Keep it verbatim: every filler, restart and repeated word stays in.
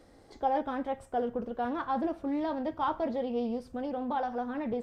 Colour contracts colour கொடுத்துருக்காங்க. அதில் ஃபுல்லாக வந்து காப்பர் ஜரிகை யூஸ் பண்ணி ரொம்ப அழகழகான டிசைன்